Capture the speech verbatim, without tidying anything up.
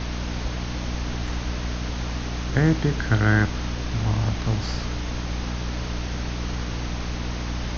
Epic Rap Battles.